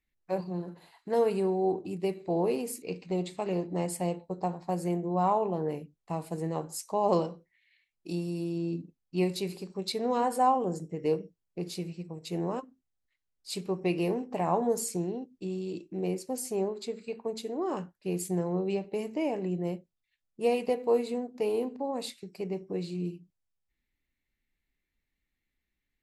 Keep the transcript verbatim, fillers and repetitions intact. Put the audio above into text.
Aham. Não, e, o, e depois, é que nem eu te falei, nessa época eu estava fazendo aula, né? Tava fazendo aula de escola e, e eu tive que continuar as aulas, entendeu? Eu tive que continuar. Tipo, eu peguei um trauma, assim, e mesmo assim eu tive que continuar, porque senão eu ia perder ali, né? E aí, depois de um tempo, acho que o que depois de